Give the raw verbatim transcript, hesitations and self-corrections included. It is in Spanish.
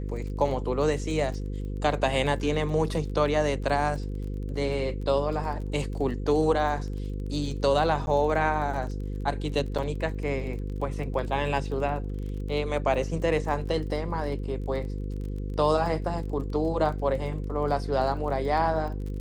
pues como tú lo decías, Cartagena tiene mucha historia detrás de todas las esculturas y todas las obras arquitectónicas que pues se encuentran en la ciudad. Eh, me parece interesante el tema de que pues todas estas esculturas, por ejemplo, la ciudad amurallada,